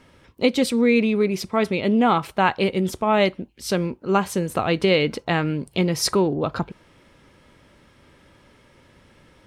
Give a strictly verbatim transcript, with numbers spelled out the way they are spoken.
It just really, really surprised me enough that it inspired some lessons that I did um, in a school a couple